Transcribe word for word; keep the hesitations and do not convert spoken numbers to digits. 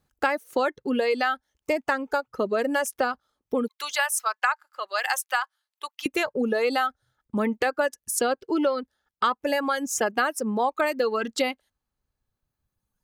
काय फट उलयलां तें तांकां खबर नासता पूण तुज्या स्वताक खबर आसता तूं कितें उलयलां म्हणटकच सत उलोवन आपलें मन सदांच मोकळें दवरचें